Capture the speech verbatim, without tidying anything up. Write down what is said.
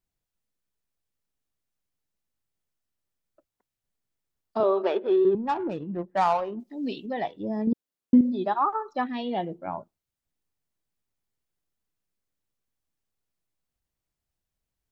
Ừ, vậy thì nói miệng được rồi, nói miệng với lại ờ, nhìn gì đó cho hay là được rồi.